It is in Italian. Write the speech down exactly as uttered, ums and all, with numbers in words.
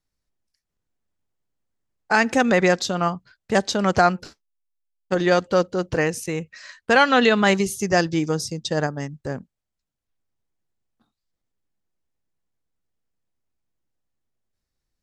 Anche a me piacciono, piacciono tanto gli otto otto tre, sì, però non li ho mai visti dal vivo, sinceramente.